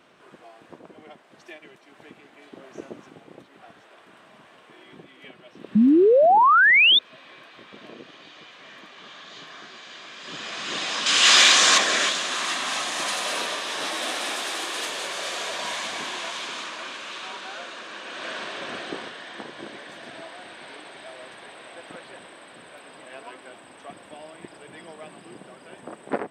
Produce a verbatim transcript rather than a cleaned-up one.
Um, we have stand here with two fake A K forty-sevens and one two half stuff. You, you get arrested.